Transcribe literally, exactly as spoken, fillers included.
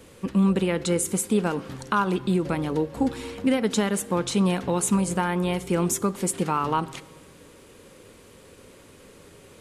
Umbria Jazz Festival, ali i u Banja Luku, gde večeras počinje osmo izdanje filmskog festivala